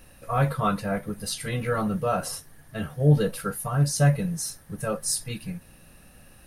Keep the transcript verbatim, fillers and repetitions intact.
eye contact with the stranger on the bus and hold it for five seconds without speaking.